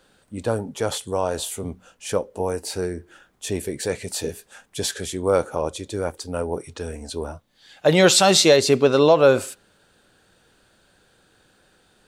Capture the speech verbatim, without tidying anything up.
You don't just rise from shop boy to chief executive just because you work hard. You do have to know what you're doing as well. And you're associated with a lot of